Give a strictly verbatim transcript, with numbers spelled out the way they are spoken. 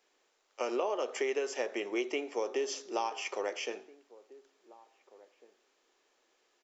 A lot of traders have been waiting for this large correction.